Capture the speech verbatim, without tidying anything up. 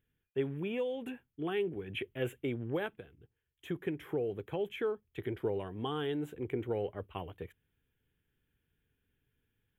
They wield language as a weapon to control the culture, to control our minds, and control our politics.